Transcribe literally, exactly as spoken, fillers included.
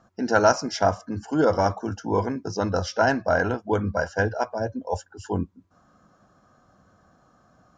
Hinterlassenschaften früherer Kulturen, besonders Steinbeile, wurden bei Feldarbeiten oft gefunden.